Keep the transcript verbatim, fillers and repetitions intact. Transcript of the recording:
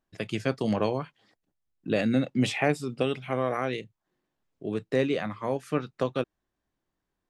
تكييفات ومراوح، لان انا مش حاسس بدرجة الحرارة العالية، وبالتالي انا هوفر الطاقة